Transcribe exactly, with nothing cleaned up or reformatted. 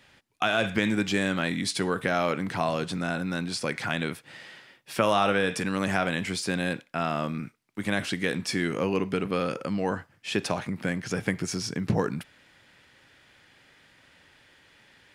I, I've been to the gym. I used to work out in college and that, and then just like kind of fell out of it. Didn't really have an interest in it. Um, we can actually get into a little bit of a, a more shit talking thing, because I think this is important.